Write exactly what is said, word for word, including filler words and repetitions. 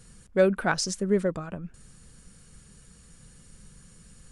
Road crosses the river bottom.